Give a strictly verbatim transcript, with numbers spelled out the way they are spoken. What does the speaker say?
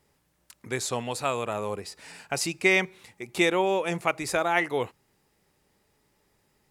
de Somos Adoradores. Así que quiero enfatizar algo.